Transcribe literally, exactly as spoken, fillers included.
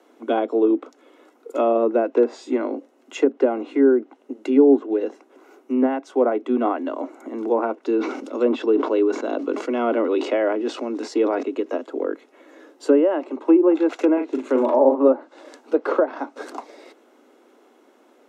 back loop uh, that this, you know, chip down here deals with. And that's what I do not know. And we'll have to eventually play with that. But for now, I don't really care. I just wanted to see if I could get that to work. So yeah, completely disconnected from all the, the crap.